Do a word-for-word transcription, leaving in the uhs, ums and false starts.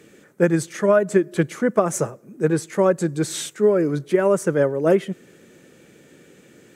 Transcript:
that has tried to, to trip us up, that has tried to destroy, it was jealous of our relationship.